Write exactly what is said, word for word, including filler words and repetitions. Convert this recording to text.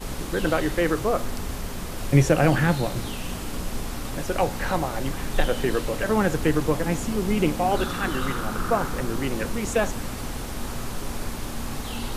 written about your favorite book. And he said, I don't have one. I said, oh, come on, you have to have a favorite book. Everyone has a favorite book, and I see you reading all the time. You're reading on the bus, and you're reading at recess.